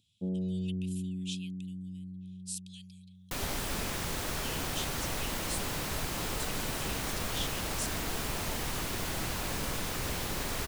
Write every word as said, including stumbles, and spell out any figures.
A moment before she had been a woman, splendid. Later she was a beauty story, too confused and ashamed.